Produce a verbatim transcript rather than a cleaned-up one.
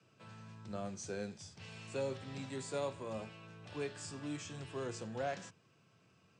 Nonsense. So if you need yourself a quick solution for some racks